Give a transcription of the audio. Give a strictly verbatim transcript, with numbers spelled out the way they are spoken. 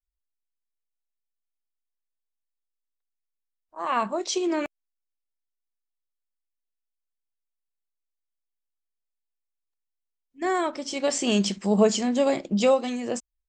Ah, rotina, né? Não, que eu digo assim, tipo, rotina de orga- de organização.